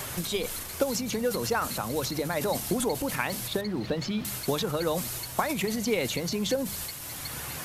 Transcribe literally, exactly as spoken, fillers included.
制，洞悉全球走向，掌握世界脉动，无所不谈，深入分析。我是何荣，寰宇全世界全新升。